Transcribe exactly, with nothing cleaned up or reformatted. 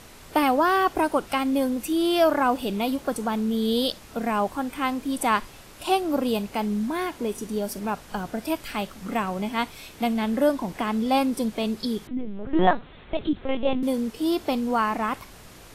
แต่ว่าปรากฏการณ์หนึ่งที่เราเห็นในยุคปัจจุบันนี้เราค่อนข้างที่จะเข่งเรียนกันมากเลยทีเดียวสำหรับประเทศไทยของเรานะคะดังนั้นเรื่องของการเล่นจึงเป็นอีกหนึ่งเรื่องเป็นอีกประเด็นหนึ่งที่เป็นวาระ